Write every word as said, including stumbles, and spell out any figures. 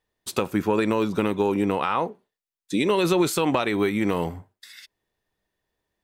stuff before they know he's gonna go, you know, out. So you know, there's always somebody with, you know,